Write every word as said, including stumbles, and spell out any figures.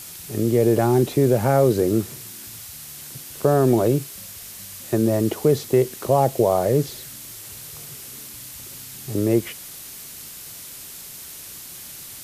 and get it onto the housing firmly, and then twist it clockwise and make sure